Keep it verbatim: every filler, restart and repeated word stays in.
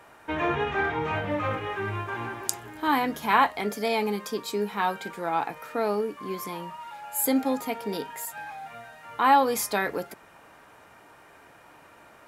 Hi, I'm Kat, and today I'm going to teach you how to draw a crow using simple techniques. I always start with